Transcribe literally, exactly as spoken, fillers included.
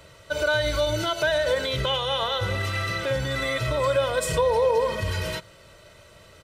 Traigo una penita en mi corazón.